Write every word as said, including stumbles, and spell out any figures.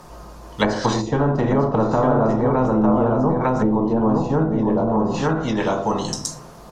La exposición anterior trataba de las guerras de invierno, de continuación y de la agonía.